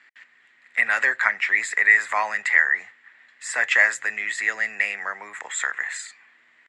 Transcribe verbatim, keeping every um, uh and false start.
In other countries, it is voluntary, such as the New Zealand Name Removal Service.